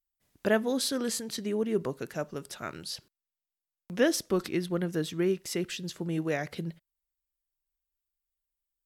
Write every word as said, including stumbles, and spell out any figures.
but I've also listened to the audiobook a couple of times. This book is one of those rare exceptions for me where I can